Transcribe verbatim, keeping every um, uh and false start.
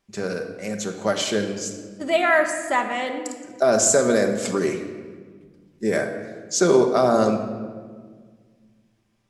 to answer questions. They are seven. Uh, seven and three. Yeah. So um,